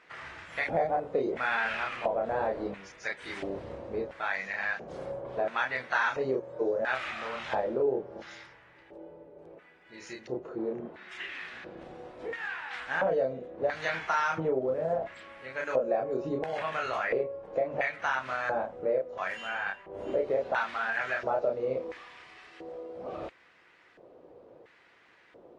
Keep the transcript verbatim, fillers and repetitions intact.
แข่งพันปีมานะครับมอร์กาน่ายิงสกิลมิดไปนะฮะแต่มัดยังตามไม่อยู่ตัวนะครับโดนถ่ายรูปมีสิทุกพื้นอ้าวยังยังยังตามอยู่นะฮะยังกระโดดแหลมอยู่ที่โม่เพราะมันหลอยแก๊งแก๊งตามมาเล็บถอยมาไม่เก็บตามมานะครับแล้วมาตอนนี้